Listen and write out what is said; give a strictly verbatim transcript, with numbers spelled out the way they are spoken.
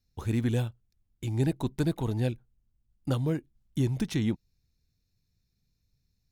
ഓഹരിവില ഇങ്ങനെ കുത്തനെ കുറഞ്ഞാൽ നമ്മൾ എന്തു ചെയ്യും?